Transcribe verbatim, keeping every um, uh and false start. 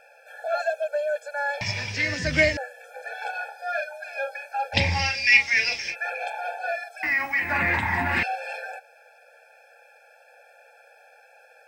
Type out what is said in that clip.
Team was a great.